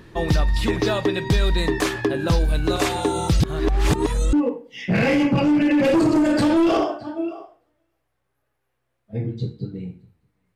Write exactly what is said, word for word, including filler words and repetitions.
Own up, Q-Dub in the building. Hello, hello. Bible చెప్తుంది